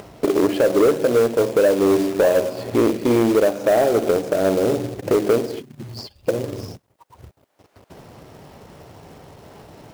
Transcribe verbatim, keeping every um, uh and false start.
O xadrez também é considerado um esporte. Que, que engraçado pensar, não? Tem tantos tipos de esportes.